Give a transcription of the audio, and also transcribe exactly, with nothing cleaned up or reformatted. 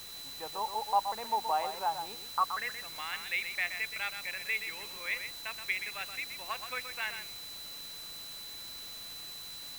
ਜਦੋਂ ਉਹ ਆਪਣੇ ਮੋਬਾਈਲ ਰਾਹੀਂ ਆਪਣੇ ਸਮਾਨ ਲਈ ਪੈਸੇ ਪ੍ਰਾਪਤ ਕਰਨ ਦੇ ਯੋਗ ਹੋਏ ਤਾਂ ਪਿੰਡ ਵਾਸੀ ਬਹੁਤ ਖੁਸ਼ ਸਨ।